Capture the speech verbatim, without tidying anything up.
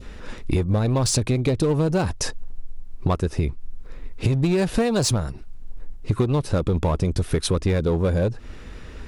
"If my master can get over that," muttered he, "he'd be a famous man." He could not help imparting to Fix what he had overheard.